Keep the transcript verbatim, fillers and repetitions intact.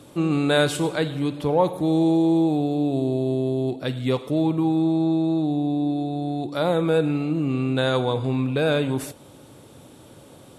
الناس أن يتركوا أن يقولوا آمنا وهم لا يفتنون